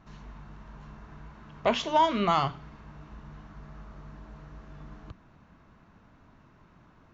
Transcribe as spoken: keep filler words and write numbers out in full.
Пошла на